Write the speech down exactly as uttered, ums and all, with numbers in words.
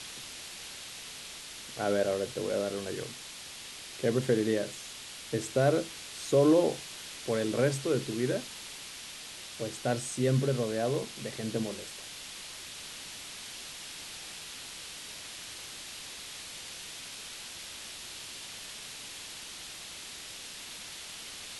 A ver, ahora te voy a dar una yo. ¿Qué preferirías? ¿Estar solo por el resto de tu vida o estar siempre rodeado de gente molesta?